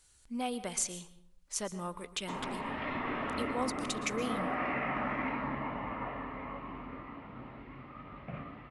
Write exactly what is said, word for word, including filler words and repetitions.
"Nay, Bessie," said Margaret gently, "it was but a dream."